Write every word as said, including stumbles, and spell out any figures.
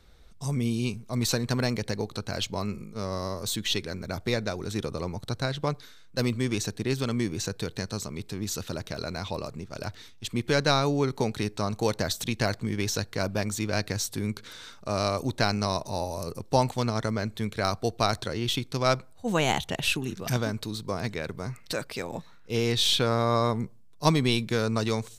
ami, ami szerintem rengeteg oktatásban uh, szükség lenne rá, például az irodalomoktatásban, de mint művészeti részben a művészettörténet az, amit visszafele kellene haladni vele. És mi például konkrétan kortárs street art művészekkel, Banksyvel kezdtünk, uh, utána a punk vonalra mentünk rá, a pop artra, és így tovább. Hova jártál suliba? Eventusba, Egerbe. Tök jó. És uh, ami még nagyon